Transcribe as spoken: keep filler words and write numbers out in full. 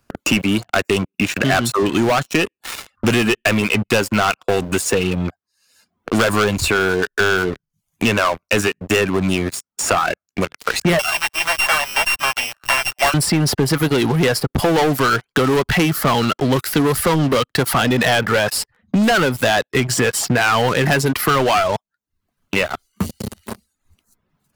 T V, I think you should mm-hmm. absolutely watch it. But it, I mean, it does not hold the same reverence or, or you know, as it did when you saw it when it first came out. One scene specifically where he has to pull over, go to a payphone, look through a phone book to find an address. None of that exists now. It hasn't for a while. Yeah.